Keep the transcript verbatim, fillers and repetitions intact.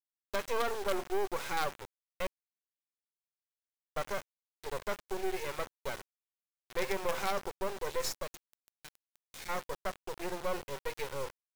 tewal ngol buugo haago baka ko takkoniri e maggal bege mo haago gonɗo lestati haako takko irgal e bege o